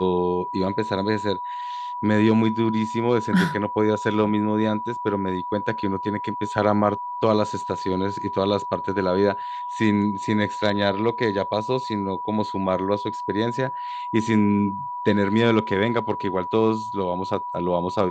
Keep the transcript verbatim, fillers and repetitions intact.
iba a empezar a envejecer, me dio muy durísimo de sentir que no podía hacer lo mismo de antes, pero me di cuenta que uno tiene que empezar a amar todas las estaciones y todas las partes de la vida, sin, sin extrañar lo que ya pasó, sino como sumarlo a su experiencia y sin tener miedo de lo que venga, porque igual todos lo vamos a, lo vamos a